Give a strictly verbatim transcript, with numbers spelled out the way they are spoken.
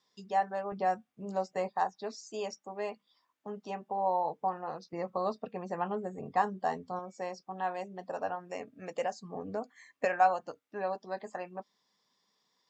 y ya luego ya los dejas. Yo sí estuve un tiempo con los videojuegos porque a mis hermanos les encanta, entonces una vez me trataron de meter a su mundo, pero luego, tu- luego tuve que salirme